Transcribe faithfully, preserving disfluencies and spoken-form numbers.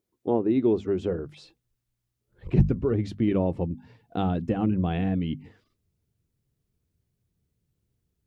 Well, the Eagles reserves get the brake speed off them uh, down in Miami.